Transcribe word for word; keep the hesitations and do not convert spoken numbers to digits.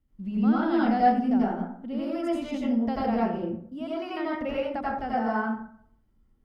ವಿಮಾನ ಅಡ್ಡಾದ್ರಿಂದ railway station ಮುಟ್ಟದ್ರಾಗೆ ಎಲ್ಲಿ ನನ್ನ ಟ್ರೈನ್ ತಪ್ತದ?